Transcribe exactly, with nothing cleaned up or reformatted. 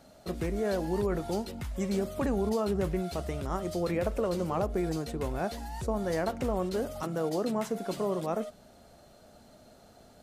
ஒரு பெரிய உருவெடுக்கும். இது எப்படி உருவாகுது அப்படின்னு பார்த்தீங்கன்னா, இப்போ ஒரு இடத்துல வந்து மழை பெய்யுதுன்னு வச்சுக்கோங்க. ஸோ அந்த இடத்துல வந்து அந்த ஒரு மாதத்துக்கு அப்புறம் ஒரு வர